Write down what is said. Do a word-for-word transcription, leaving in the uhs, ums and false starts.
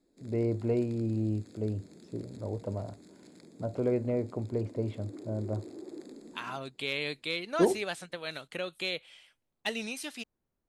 de Play, Play, sí, me gusta más, más todo lo que tiene que ver con PlayStation, la verdad. Ah, ok, ok. No, ¿Tú? sí, bastante bueno. Creo que al inicio,